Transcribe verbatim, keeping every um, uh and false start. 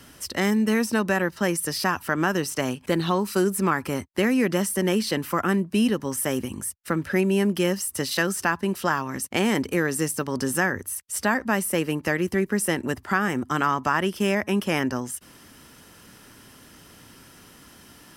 And there's no better place to shop for Mother's Day than Whole Foods Market. They're your destination for unbeatable savings, from premium gifts to show-stopping flowers and irresistible desserts. Start by saving thirty-three percent with Prime on all body care and candles.